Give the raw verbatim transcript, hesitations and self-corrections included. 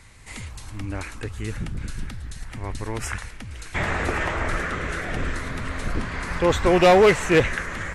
Да, такие вопросы. То, что удовольствие